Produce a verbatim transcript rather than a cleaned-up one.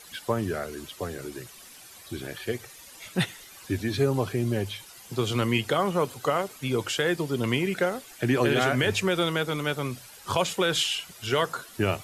Die Spanjaarden, die Spanjaarden denken, ze zijn gek. Dit is helemaal geen match. Het was een Amerikaanse advocaat die ook zetelt in Amerika. En die al er is een match met een, met een, met een gasfleszak. Ja.